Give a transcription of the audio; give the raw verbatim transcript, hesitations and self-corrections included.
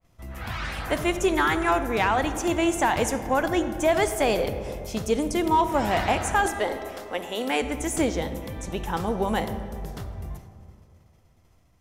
The fifty-nine-year-old reality T V star is reportedly devastated she didn't do more for her ex-husband when he made the decision to become a woman.